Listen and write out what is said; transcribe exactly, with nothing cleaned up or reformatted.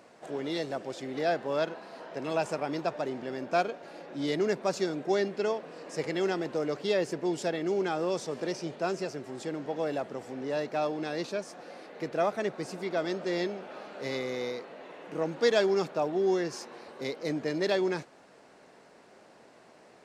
Juveniles la posibilidad de poder tener las herramientas para implementar y en un espacio de encuentro se genera una metodología que se puede usar en una, dos o tres instancias en función un poco de la profundidad de cada una de ellas, que trabajan específicamente en eh, romper algunos tabúes, eh, entender algunas